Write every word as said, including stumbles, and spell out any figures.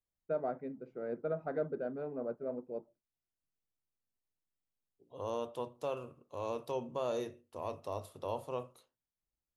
تابعك انت شوية، ثلاث حاجات بتعملهم لما تبقى متوتر. اه توتر، اه تقعد بقى ايه، تقعد تقعد في ضوافرك،